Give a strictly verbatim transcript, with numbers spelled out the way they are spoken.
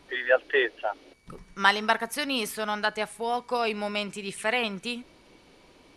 di altezza. Ma le imbarcazioni sono andate a fuoco in momenti differenti?